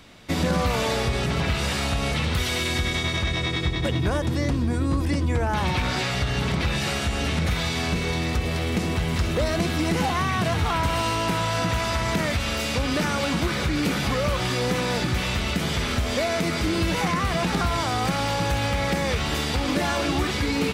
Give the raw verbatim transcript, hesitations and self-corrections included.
But nothing moved in your eyes. And if you had a heart, well now it would be broken. And if you had a heart, well now it would be